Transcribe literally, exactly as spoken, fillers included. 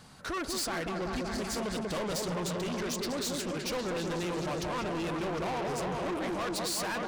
Current society, where people make some of the dumbest and most dangerous choices for their children in the name of autonomy and know-it-allism, Hungry Hearts is sad